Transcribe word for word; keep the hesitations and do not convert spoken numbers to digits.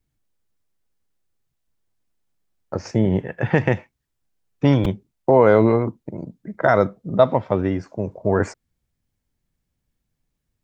Assim, sim, pô, eu, eu- cara, dá pra fazer isso com, com